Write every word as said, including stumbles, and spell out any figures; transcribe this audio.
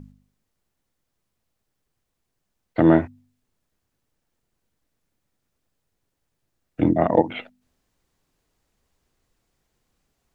تمام. المعقول.